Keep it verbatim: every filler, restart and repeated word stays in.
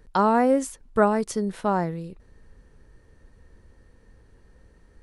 Eyes bright and fiery.